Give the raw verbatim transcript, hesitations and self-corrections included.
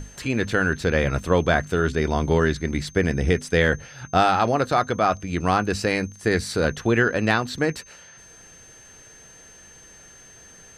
Tina Turner today on a Throwback Thursday. Longoria is going to be spinning the hits there. Uh, I want to talk about the Ron DeSantis uh, Twitter announcement.